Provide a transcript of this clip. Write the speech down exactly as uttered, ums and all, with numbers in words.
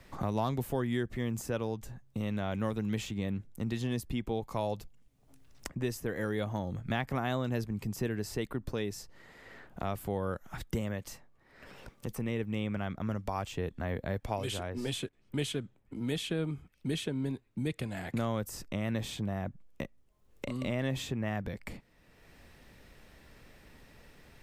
Uh, long before Europeans settled in uh, northern Michigan, indigenous people called this their area home. Mackinac Island has been considered a sacred place uh, for, oh, damn it, it's a native name, and I'm I'm going to botch it, and I, I apologize. Misha, Misha, Misha, Misha, Mickinac. No, it's Anishinab, mm. Anishinaabic.